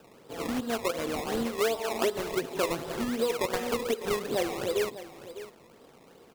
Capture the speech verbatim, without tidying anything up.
vecino, con el amigo, con el desconocido, con la gente que piensa diferente.